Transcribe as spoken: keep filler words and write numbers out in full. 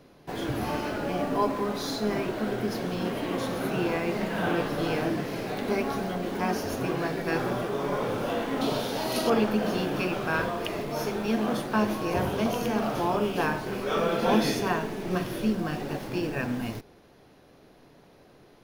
Ε, όπως οι πολιτισμοί, η φιλοσοφία, η τεχνολογία, τα κοινωνικά συστήματα, η πολιτική κλπ. Σε μια προσπάθεια μέσα από όλα όσα μαθήματα πήραμε